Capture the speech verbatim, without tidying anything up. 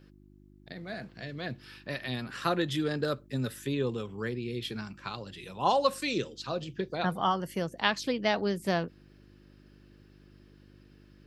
Amen. Amen. And how did you end up in the field of radiation oncology? Of all the fields, how did you pick that? Of all the fields. Actually, that was a